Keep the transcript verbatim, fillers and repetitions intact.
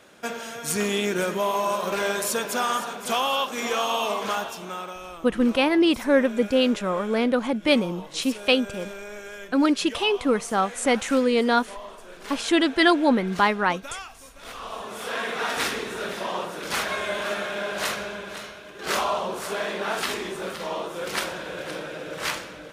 But when Ganymede heard of the danger Orlando had been in, she fainted, and when she came to herself, said truly enough, "I should have been a woman by right."